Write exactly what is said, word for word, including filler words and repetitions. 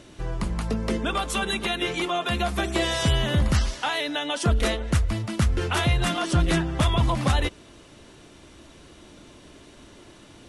Me batsoni keni iba bega feke. Ai nanga shoke. Ai nanga shoke. Mama ko pari.